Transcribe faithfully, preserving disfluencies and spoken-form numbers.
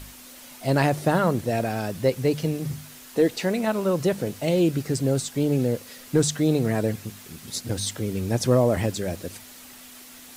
And I have found that uh, they, they can, they're turning out a little different. A, because no screening, no screening rather, no screening, that's where all our heads are at. The